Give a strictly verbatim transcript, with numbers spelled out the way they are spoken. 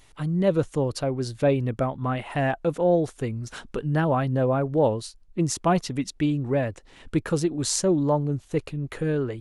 I never thought I was vain about my hair of all things, but now I know I was, in spite of its being red, because it was so long and thick and curly.